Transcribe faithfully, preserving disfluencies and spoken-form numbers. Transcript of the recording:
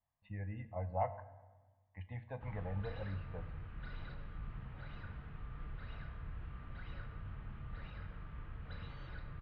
Thierry Alsac gestifteten Gelände errichtet.